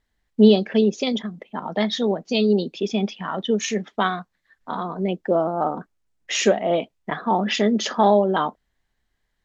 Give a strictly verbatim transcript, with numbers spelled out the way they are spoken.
你也可以现场调，但是我建议你提前调，就是放啊、呃那个水，然后生抽、老